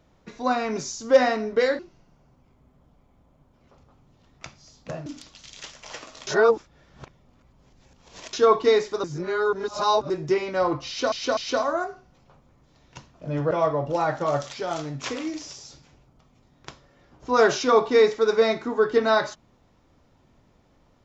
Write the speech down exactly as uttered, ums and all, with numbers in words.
Flames, Sven Baer. Sven. True. Showcase for the Znur the Dano Ch Ch Chara. And a Chicago Blackhawks, Jonathan Case. Flair Showcase for the Vancouver Canucks.